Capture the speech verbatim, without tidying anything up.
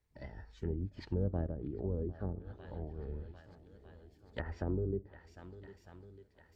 er journalistisk medarbejder i Ordet Israel, og øh, jeg har samlet lidt